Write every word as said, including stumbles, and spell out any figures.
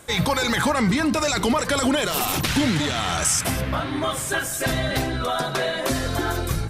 Y con el mejor ambiente de la comarca lagunera, cumbias. Vamos a hacerlo a ver.